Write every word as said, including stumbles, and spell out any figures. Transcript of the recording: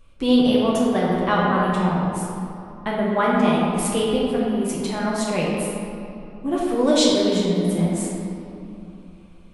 being able to live without money troubles, and then one day escaping from these eternal straits. What a foolish illusion this is.